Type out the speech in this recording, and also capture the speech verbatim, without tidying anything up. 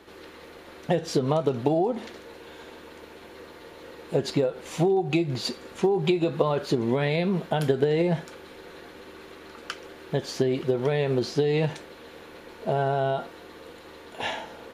That's the motherboard. It's got four gigs, four gigabytes of RAM under there. That's the the RAM is there. Uh,